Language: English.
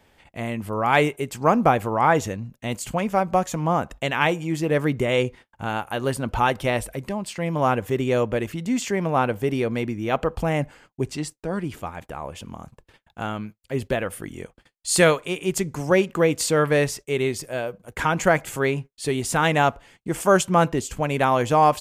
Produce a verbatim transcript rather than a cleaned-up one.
And Verizon, it's run by Verizon, and it's twenty-five bucks a month. And I use it every day. Uh, I listen to podcasts. I don't stream a lot of video, but if you do stream a lot of video, maybe the upper plan, which is thirty-five dollars a month, um, is better for you. So it, it's a great, great service. It is uh, contract free. So you sign up. Your first month is twenty dollars off.